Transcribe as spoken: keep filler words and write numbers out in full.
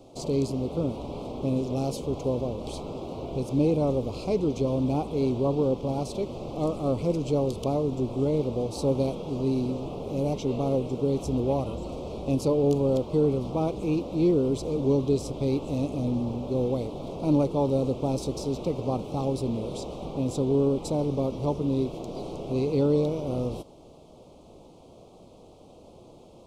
stays in the current, and it lasts for twelve hours. It's made out of a hydrogel, not a rubber or plastic. Our, our hydrogel is biodegradable, so that the it actually biodegrades in the water. And so over a period of about eight years, it will dissipate and, and go away. Unlike all the other plastics, it take about a thousand years. And so we're excited about helping the, the area of